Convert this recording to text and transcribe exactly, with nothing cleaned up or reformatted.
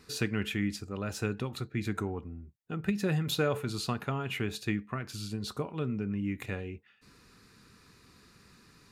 Signatory to the letter, Doctor Peter Gordon. And Peter himself is a psychiatrist who practices in Scotland and the U K.